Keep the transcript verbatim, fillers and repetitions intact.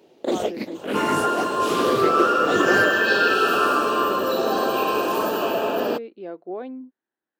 И огонь.